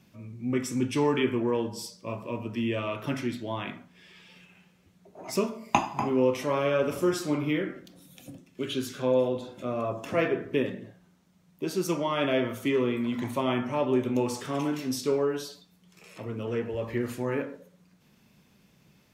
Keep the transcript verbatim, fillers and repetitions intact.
makes the majority of the world's of, of the uh, country's wine. So we will try uh, the first one here, which is called uh, Private Bin. This is a wine I have a feeling you can find probably the most common in stores. I'll bring the label up here for you.